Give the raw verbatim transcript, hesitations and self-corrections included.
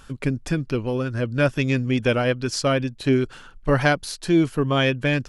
am contemptible and have nothing in me that I have decided to, perhaps too, for my advantage.